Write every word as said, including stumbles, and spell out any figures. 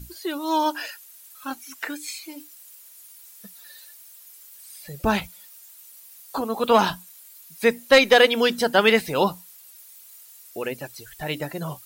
しは、恥ずかしい。先輩、このことは、絶対誰にも言っちゃダメですよ。俺たち二人だけの